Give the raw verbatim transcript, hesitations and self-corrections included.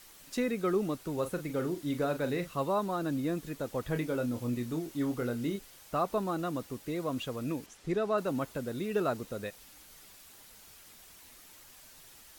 ಕಚೇರಿಗಳು ಮತ್ತು ವಸತಿಗಳು ಈಗಾಗಲೇ ಹವಾಮಾನ ನಿಯಂತ್ರಿತ ಕೊಠಡಿಗಳನ್ನು ಹೊಂದಿದ್ದು, ಇವುಗಳಲ್ಲಿ ತಾಪಮಾನ ಮತ್ತು ತೇವಾಂಶವನ್ನು ಸ್ಥಿರವಾದ ಮಟ್ಟದಲ್ಲಿ ಇಡಲಾಗುತ್ತದೆ.